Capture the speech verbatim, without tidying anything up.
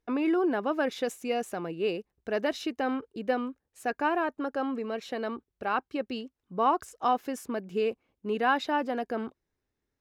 तमिळुनववर्षस्य समये प्रदर्शितम् इदं सकारात्मकं विमर्शनं प्राप्यापि बाक्स् आफिस् मध्ये निराशाजनकम्।